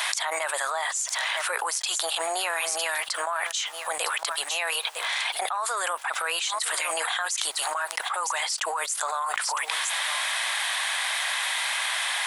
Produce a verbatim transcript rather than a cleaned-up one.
Nevertheless, for it was taking him nearer and nearer to March, when they were to be married, and all the little preparations for their new housekeeping marked the progress towards the longed-for